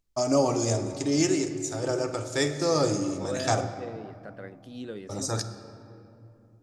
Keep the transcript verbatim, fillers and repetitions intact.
No, no boludeando. Quiero ir y saber hablar perfecto y Poder, manejar. viste, y estar tranquilo y decir, Conocer.